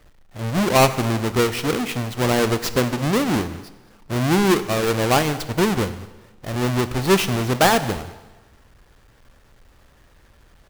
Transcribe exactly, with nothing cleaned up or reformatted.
And you offer me negotiations when I have expended millions, when you are in alliance with England, and when your position is a bad one.